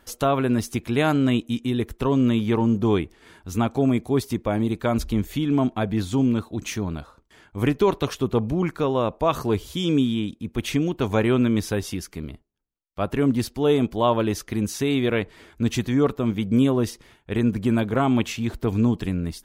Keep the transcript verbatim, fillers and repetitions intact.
ставлена стеклянной и электронной ерундой, знакомой Кости по американским фильмам о безумных ученых. В ретортах что-то булькало, пахло химией и почему-то вареными сосисками. По трем дисплеям плавали скринсейверы, на четвертом виднелась рентгенограмма чьих-то внутренностей.